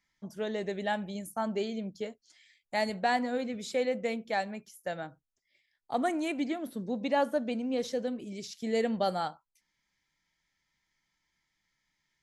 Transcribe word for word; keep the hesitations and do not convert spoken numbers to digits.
kontrol edebilen bir insan değilim ki. Yani ben öyle bir şeyle denk gelmek istemem. Ama niye biliyor musun? Bu biraz da benim yaşadığım ilişkilerim bana